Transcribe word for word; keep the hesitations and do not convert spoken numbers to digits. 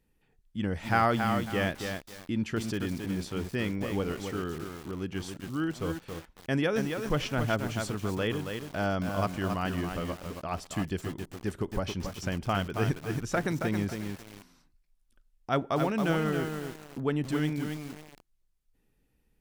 you know, how, how you get, get interested, interested in, in this sort of thing, thing whether it's through a religious, religious route or... And the other, and the other question, question I have, which is sort of related, um, I'll have to remind you if I've, I've asked two difficult, difficult questions at the same time, but the, the, the second thing is, I, I want to know, when you're doing